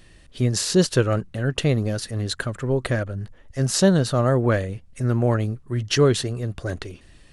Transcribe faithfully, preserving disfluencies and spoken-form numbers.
He insisted on entertaining us in his comfortable cabin, and sent us on our way in the morning rejoicing in plenty.